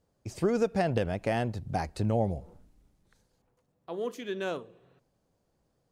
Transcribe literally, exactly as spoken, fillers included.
Through the pandemic and back to normal. I want you to know